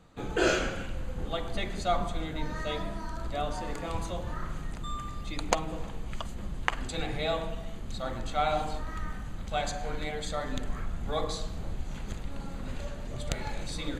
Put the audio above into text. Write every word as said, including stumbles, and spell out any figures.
I'd like to take this opportunity to thank the Dallas City Council, Chief Kunkel, Lieutenant Hale, Sergeant Childs, Class Coordinator, Sergeant Brooks, Senior